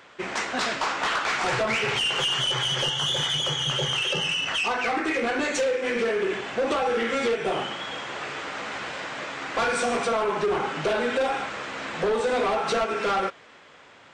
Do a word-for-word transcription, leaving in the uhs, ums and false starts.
ఆ కమిటీకి నన్నే చైర్మన్ చేయండి, ముందు అది రివ్యూ చేద్దాం. పది సంవత్సరాల ఉద్యమం దళిత బహుజన రాజ్యాధికారం